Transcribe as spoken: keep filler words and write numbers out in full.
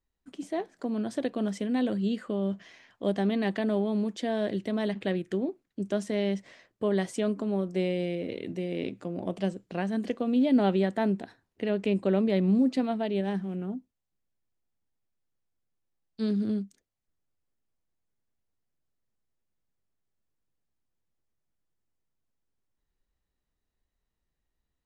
quizás, como no se reconocieron a los hijos, o también acá no hubo mucho el tema de la esclavitud, entonces población como de, de como otras razas, entre comillas, no había tanta. Creo que en Colombia hay mucha más variedad, ¿o no? Ujú.